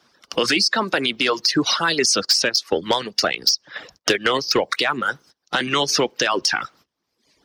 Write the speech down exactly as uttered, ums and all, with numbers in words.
This company built two highly successful monoplanes, the Northrop Gamma and Northrop Delta.